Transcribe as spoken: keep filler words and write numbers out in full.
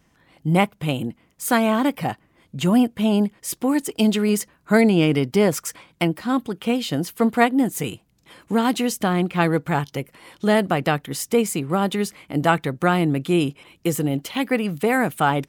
neck pain, sciatica, joint pain, sports injuries, herniated discs, and complications from pregnancy. Rogers Stein Chiropractic, led by Doctor Stacy Rogers and Doctor Brian McGee, is an Integrity-verified